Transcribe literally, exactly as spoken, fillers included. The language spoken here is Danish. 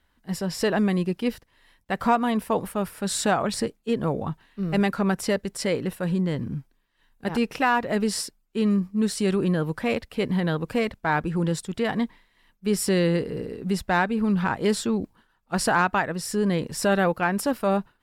altså selvom man ikke er gift, der kommer en form for forsørgelse indover, mm. at man kommer til at betale for hinanden. Og ja. det er klart, at hvis en, nu siger du en advokat, Ken han er advokat, Barbie hun er studerende, hvis, øh, hvis Barbie hun har S U, og så arbejder ved siden af, så er der jo grænser for,